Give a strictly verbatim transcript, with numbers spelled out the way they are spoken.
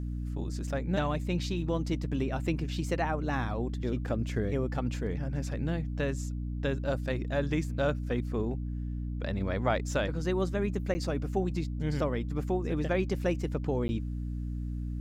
thoughts. It's like, no. no, I think she wanted to believe. I think if she said it out loud, it would come true. It would come true. And it's like, no, there's there's a faith, at least a faithful. But anyway, right. So because it was very deflated. Sorry, before we do, mm-hmm. sorry, before it was very deflated for poor Eve.